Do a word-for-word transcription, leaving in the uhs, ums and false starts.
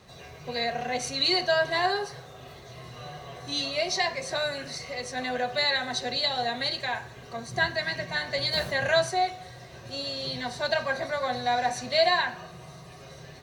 porque recibí de todos lados. Y ellas, que son, son europeas la mayoría o de América, constantemente están teniendo este roce. Y nosotros, por ejemplo, con la brasilera,